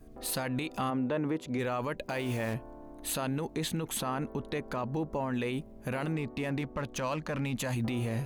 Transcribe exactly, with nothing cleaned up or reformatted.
ਸਾਡੀ ਆਮਦਨ ਵਿੱਚ ਗਿਰਾਵਟ ਆਈ ਹੈ। ਸਾਨੂੰ ਇਸ ਨੁਕਸਾਨ ਉੱਤੇ ਕਾਬੂ ਪਾਉਣ ਲਈ ਰਣਨੀਤੀਆਂ ਦੀ ਪੜਚੋਲ ਕਰਨੀ ਚਾਹੀਦੀ ਹੈ।